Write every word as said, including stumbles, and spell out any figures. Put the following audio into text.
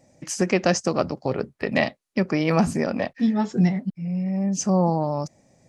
続けた人が残るってね、よく言いますよね。言いますね。えー、そう。